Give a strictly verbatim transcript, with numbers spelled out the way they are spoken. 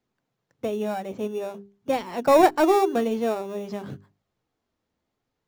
that year that same year then I got went I go Malaysia Malaysia